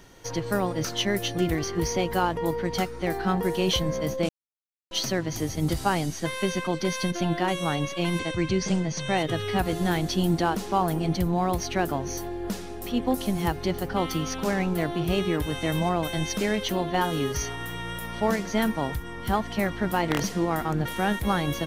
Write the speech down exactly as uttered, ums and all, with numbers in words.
Deferral is church leaders who say God will protect their congregations as they church services in defiance of physical distancing guidelines aimed at reducing the spread of COVID nineteen. Falling into moral struggles. People can have difficulty squaring their behavior with their moral and spiritual values. For example, healthcare providers who are on the front lines of